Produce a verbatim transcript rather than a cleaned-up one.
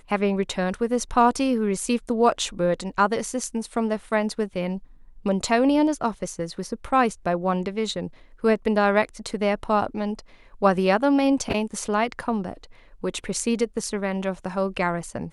Having returned with his party, who received the watchword and other assistance from their friends within, Montoni and his officers were surprised by one division, who had been directed to their apartment, while the other maintained the slight combat which preceded the surrender of the whole garrison.